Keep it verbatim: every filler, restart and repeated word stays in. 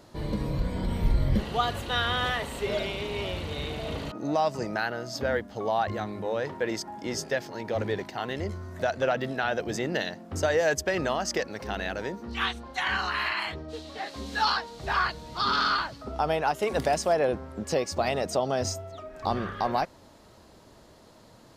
What's my sin? Lovely manners, very polite young boy, but he's, he's definitely got a bit of cunt in him that, that I didn't know that was in there. So yeah, it's been nice getting the cunt out of him. Just do it! It's not that hard! I mean, I think the best way to, to explain it, it's almost, I'm, I'm like